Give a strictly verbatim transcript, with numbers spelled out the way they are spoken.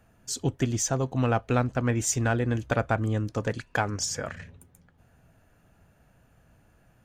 Es utilizado como la planta medicinal en el tratamiento del cáncer.